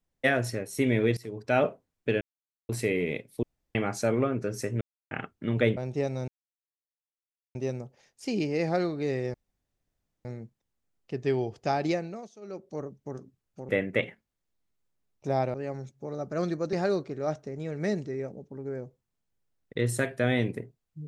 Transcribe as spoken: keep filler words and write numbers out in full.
Ya, o sea, sí me hubiese gustado, pero no puse full time a hacerlo, entonces nunca, nunca No entiendo, entiendo. Sí, es algo que, mm, que te gustaría, no solo por, por, por, intenté. claro, digamos, por la pregunta hipotética, es algo que lo has tenido en mente, digamos, por lo que veo. Exactamente.